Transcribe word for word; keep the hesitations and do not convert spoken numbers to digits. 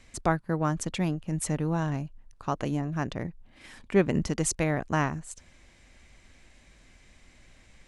"Barker wants a drink, and so do I," called the young hunter, driven to despair at last.